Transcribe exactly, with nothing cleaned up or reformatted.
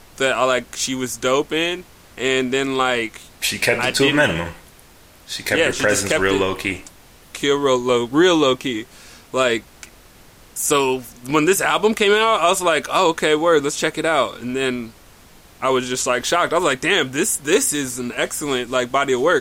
that I like she was dope in, and then like she kept it to a minimum. She kept yeah, her she presence kept real low key. Real low, real low key. Like, so when this album came out, I was like, oh, okay, word, let's check it out. And then I was just like shocked. I was like, damn, this this is an excellent like body of work.